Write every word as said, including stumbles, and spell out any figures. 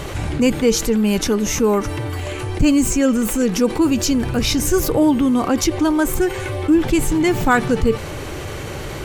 netleştirmeye çalışıyor. Tenis yıldızı Djokovic'in aşısız olduğunu açıklaması ülkesinde farklı tepki